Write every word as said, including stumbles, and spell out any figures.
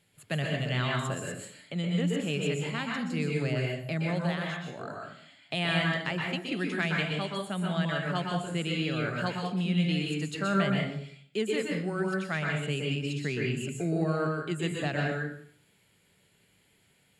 benefit analysis. And in this case, it had to do with Emerald Ash Borer. And I think you were trying to help someone or help a city or help communities determine, is it worth trying to save these trees, or is it better